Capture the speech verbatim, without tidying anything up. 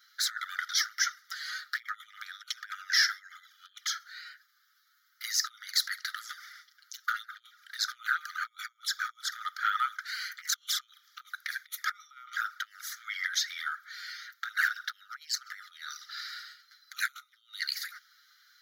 Concerned about a disruption. People are going to be looking unsure on what is going to be expected of them and what is going to happen, how, how, it's, how it's going to pan out. It's also, look, if, if Powell had done four years here and had done reasonably well, but hadn't won anything,